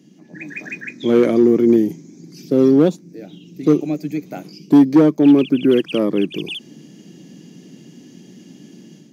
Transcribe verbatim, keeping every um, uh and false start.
Lay Alur ini seluas ya, tiga koma tujuh hektar. tiga koma tujuh hektar itu.